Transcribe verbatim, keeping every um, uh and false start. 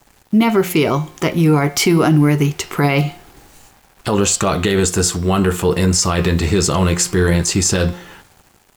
Never feel that you are too unworthy to pray. Elder Scott gave us this wonderful insight into his own experience. He said,